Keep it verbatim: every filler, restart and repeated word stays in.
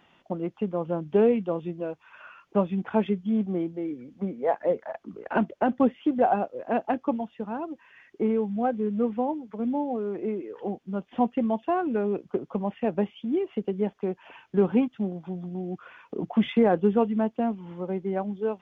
qu'on était dans un deuil, dans une, dans une tragédie, mais, mais, mais impossible, incommensurable. Et au mois de novembre, vraiment, euh, et, on, notre santé mentale euh, commençait à vaciller, c'est-à-dire que le rythme où vous vous couchez à deux heures du matin, vous vous réveillez à onze heures,